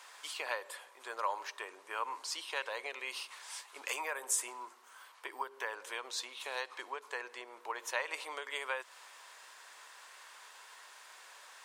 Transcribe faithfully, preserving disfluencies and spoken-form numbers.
Sicherheit in den Raum stellen. Wir haben Sicherheit eigentlich im engeren Sinn beurteilt. Wir haben Sicherheit beurteilt im polizeilichen möglicherweise.